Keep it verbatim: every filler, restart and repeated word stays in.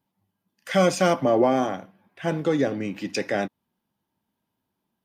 ข้าทราบมาว่าท่านก็ยังมีกิจการ